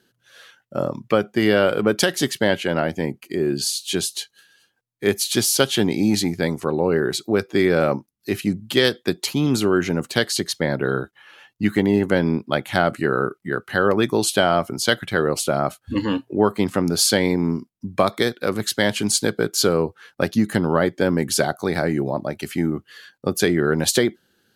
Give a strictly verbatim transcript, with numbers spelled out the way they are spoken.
Um, but the uh, but text expansion, I think, is just it's just such an easy thing for lawyers. With the um, if you get the Teams version of Text Expander, you can even like have your your paralegal staff and secretarial staff mm-hmm. working from the same bucket of expansion snippets. So like you can write them exactly how you want. Like if you let's say you're an estate